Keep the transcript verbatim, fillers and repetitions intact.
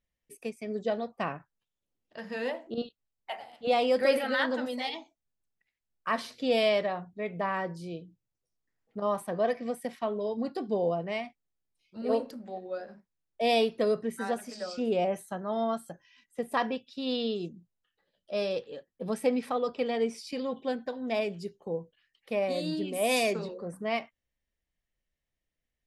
esquecendo de anotar. Aham. E, e aí eu tô Grey's ligando, Anatomy, né? acho que era, verdade. Nossa, agora que você falou, muito boa, né? Eu, Muito boa. é, então eu preciso assistir Maravilhosa. essa. Nossa, você sabe que é, você me falou que ele era estilo plantão médico, que é de Isso. médicos, né?